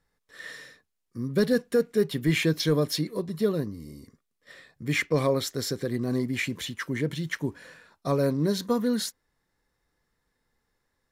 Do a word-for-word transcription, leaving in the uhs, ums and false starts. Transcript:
Vedete teď vyšetřovací oddělení. Vyšplhal jste se tedy na nejvyšší příčku žebříčku, ale nezbavil jste